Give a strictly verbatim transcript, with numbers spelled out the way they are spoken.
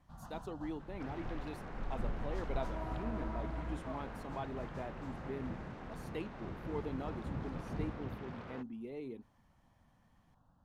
That's a real thing, not even just as a player, but as a human. Like, you just want somebody like that who's been a staple for the Nuggets, who's been a staple for the N B A. And